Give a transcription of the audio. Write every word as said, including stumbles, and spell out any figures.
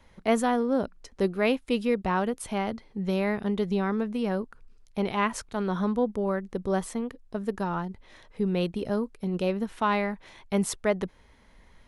As I looked, the gray figure bowed its head there under the arm of the oak, and asked on the humble board the blessing of the God who made the oak and gave the fire and spread the